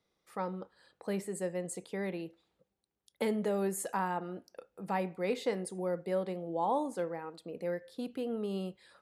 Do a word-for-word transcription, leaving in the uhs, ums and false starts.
from places of insecurity. And those um, vibrations were building walls around me. They were keeping me